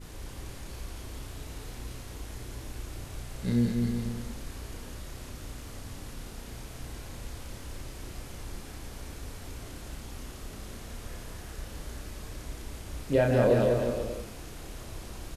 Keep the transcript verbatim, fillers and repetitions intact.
امم يعني اقول لك